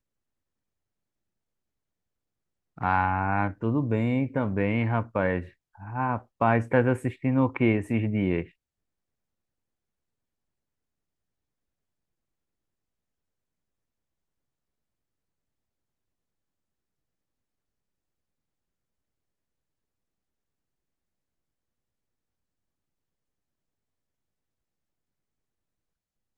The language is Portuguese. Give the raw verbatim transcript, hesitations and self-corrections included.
Ah, tudo bem também, rapaz. Rapaz, estás assistindo o que esses dias?